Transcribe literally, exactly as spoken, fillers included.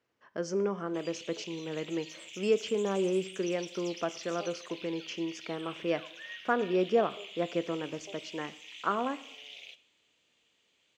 s mnoha nebezpečnými lidmi. Většina jejich klientů patřila do skupiny čínské mafie. Fan věděla, jak je to nebezpečné, ale